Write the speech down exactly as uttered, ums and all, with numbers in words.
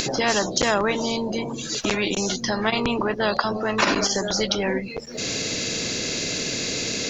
byarabyawe n'indi ibi in determining whether a company is subsidiary